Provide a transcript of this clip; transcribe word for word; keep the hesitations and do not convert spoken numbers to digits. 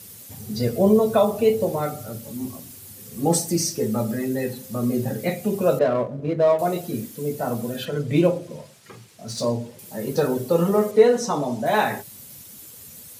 যে অন্য কাউকে তোমার মস্তিষ্কের বা ব্রেনের বা মেধার এক টুকরা দেওয়া দিয়ে দেওয়া মানে কি তুমি তার উপরে আসলে বিরক্ত। সো এটার উত্তর হলো টেল সাম অফ দ্যাট।